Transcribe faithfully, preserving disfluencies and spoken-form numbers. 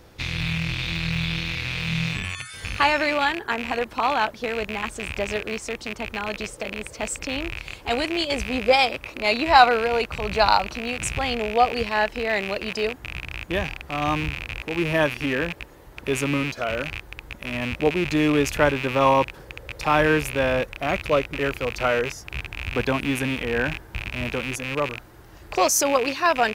Hi everyone, I'm Heather Paul out here with NASA's Desert Research and Technology Studies test team. And with me is Vivek. Now you have a really cool job. Can you explain what we have here and what you do? Yeah, um, what we have here is a moon tire. And what we do is try to develop tires that act like air-filled tires, but don't use any air and don't use any rubber. Cool, so what we have on